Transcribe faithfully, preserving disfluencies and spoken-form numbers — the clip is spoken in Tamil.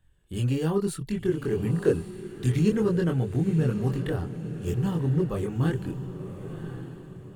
எங்கேயாவது சுத்திட்டு இருக்கிற விண்கல் திடீர்னு வந்து நம்ம பூமி மேல மோதிட்டா என்ன ஆகும்னு பயமா இருக்கு.